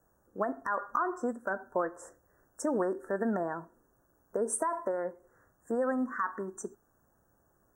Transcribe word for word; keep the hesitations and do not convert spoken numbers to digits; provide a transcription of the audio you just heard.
went out onto the front porch to wait for the mail. They sat there, feeling happy to